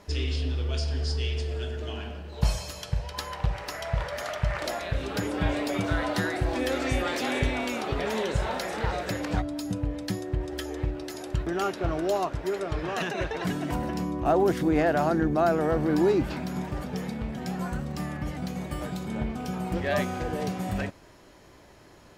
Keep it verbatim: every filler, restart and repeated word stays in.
Station of the Western States one hundred mile. You're not going to walk, you're going to run. I wish we had a hundred miler every week. Okay.